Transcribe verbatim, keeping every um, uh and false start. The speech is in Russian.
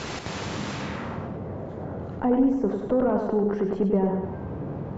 Алиса в сто раз лучше тебя.